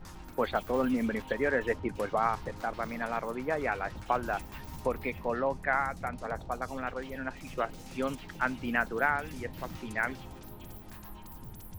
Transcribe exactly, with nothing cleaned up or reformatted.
pues a todo el miembro inferior, es decir, pues va a afectar también a la rodilla y a la espalda, porque coloca tanto a la espalda como a la rodilla en una situación antinatural, y esto al final